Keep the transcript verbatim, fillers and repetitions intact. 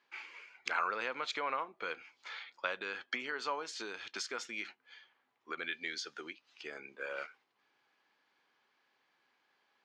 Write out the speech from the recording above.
I don't really have much going on, but glad to be here as always to discuss the limited news of the week and uh,